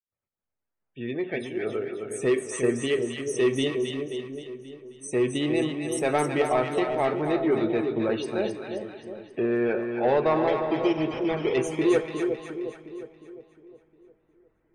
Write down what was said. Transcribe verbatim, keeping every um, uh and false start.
Birini kaçırıyordu. Sev, sevdiği, sevdiği, sevdiğini seven bir erkek var mı ne diyordu Deadpool'a işte. Ee, o adamlar bir de bir espri yapıyor.